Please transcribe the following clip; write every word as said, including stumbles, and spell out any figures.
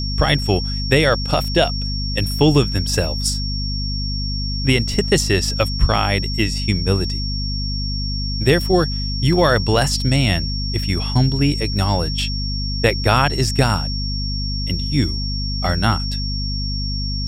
Prideful, they are puffed up and full of themselves. The antithesis of pride is humility. Therefore, you are a blessed man if you humbly acknowledge that God is God and you are not.